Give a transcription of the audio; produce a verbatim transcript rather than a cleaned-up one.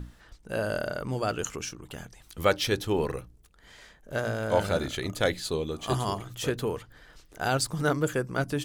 مورخ رو شروع کردیم. و چطور؟ آخریشه این تک سوالا چطور؟ چطور؟ عرض کنم به خدمت